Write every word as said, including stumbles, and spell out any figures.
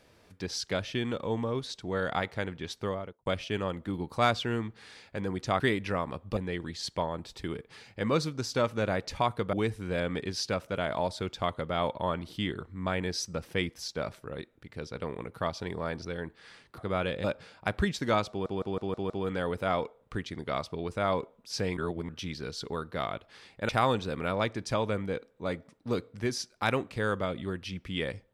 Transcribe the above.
discussion almost, where I kind of just throw out a question on Google Classroom and then we talk, create drama, but they respond to it. And most of the stuff that I talk about with them is stuff that I also talk about on here, minus the faith stuff, right? Because I don't want to cross any lines there and talk about it. But I preach the gospel in there without preaching the gospel, without saying or with Jesus or God, and I challenge them. And I like to tell them that, like, look, this, I don't care about your G P A.